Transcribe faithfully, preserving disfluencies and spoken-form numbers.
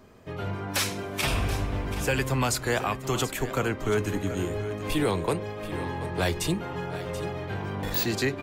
셀리턴 마스크의 압도적 효과를 보여드리기 위해 필요한 건 라이팅, 씨지,